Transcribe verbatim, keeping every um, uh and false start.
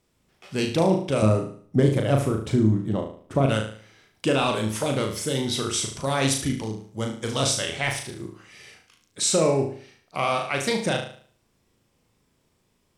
They don't uh, make an effort to, you know, try to get out in front of things or surprise people when unless they have to. So uh, I think that